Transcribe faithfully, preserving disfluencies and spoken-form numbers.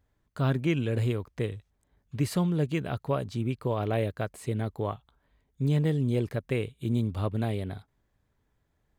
ᱠᱟᱨᱜᱤᱞ ᱞᱟᱹᱲᱦᱟᱹᱭ ᱚᱠᱛᱮ ᱫᱤᱥᱚᱢ ᱞᱟᱹᱜᱤᱫ ᱟᱠᱚᱣᱟᱜ ᱡᱤᱣᱤ ᱠᱚ ᱟᱞᱟᱭ ᱟᱠᱟᱫ ᱥᱮᱱᱟ ᱠᱚᱣᱟᱜ ᱧᱮᱱᱮᱞ ᱧᱮᱞ ᱠᱟᱛᱮ ᱤᱧᱤᱧ ᱵᱷᱟᱵᱽᱱᱟᱭᱮᱱᱟ ᱾